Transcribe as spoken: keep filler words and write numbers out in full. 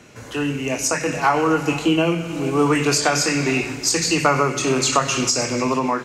During the uh, second hour of the keynote, we will be discussing the sixty-five oh two instruction set in a little more